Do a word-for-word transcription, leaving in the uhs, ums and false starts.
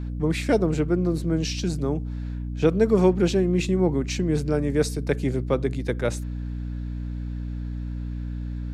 Byłem świadom, że będąc mężczyzną, żadnego wyobrażenia mieć nie mogę, czym jest dla niewiasty taki wypadek i taka